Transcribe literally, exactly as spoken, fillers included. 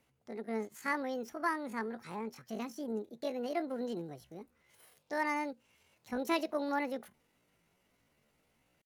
또는 그런 사무인 소방사무를 과연 적절히 할 수 있겠느냐 이런 부분도 있는 것이고요. 또 하나는 경찰직 공무원은 지금